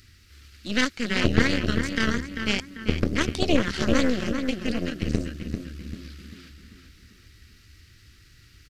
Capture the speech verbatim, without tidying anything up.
岩から岩へと伝わってなければ浜にやってくるのです。